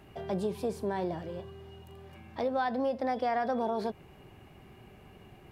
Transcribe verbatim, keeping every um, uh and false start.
अजीब सी स्माइल आ रही है। अरे वो आदमी इतना कह रहा था भरोसा